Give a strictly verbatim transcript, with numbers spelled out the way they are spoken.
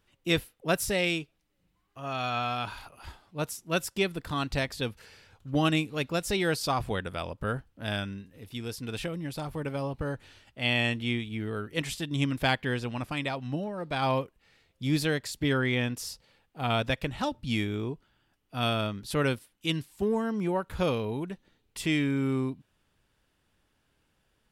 if let's say, uh, let's let's give the context of wanting, like, let's say you're a software developer, and if you listen to the show and you're a software developer, and you you're interested in human factors and want to find out more about user experience uh, that can help you um, sort of inform your code to